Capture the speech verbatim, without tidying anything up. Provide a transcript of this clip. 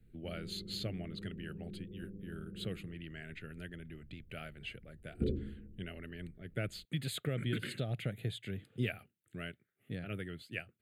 was someone is going to be your multi your your social media manager, and they're going to do a deep dive and shit like that. You know what I mean? Like that's you just scrub your Star Trek history. Yeah, right. Yeah, I don't think it was. Yeah,